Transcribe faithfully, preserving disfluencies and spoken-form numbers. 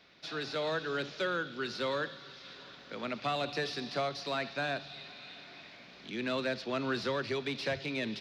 resort or a third resort. But when a politician talks like that, you know that's one resort he'll be checking into.